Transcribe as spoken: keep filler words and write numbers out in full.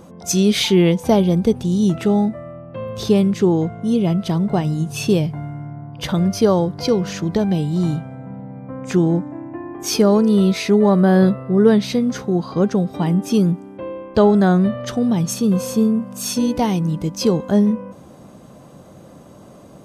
即使在人的敌意中，天主依然掌管一切，成就救赎的美意。主，求你使我们无论身处何种环境，都能充满信心，期待你的救恩。